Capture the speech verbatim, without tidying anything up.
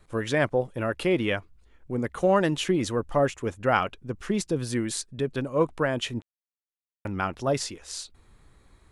For example, in Arcadia, when the corn and trees were parched with drought, the priest of Zeus dipped an oak branch in on Mount Lycaeus.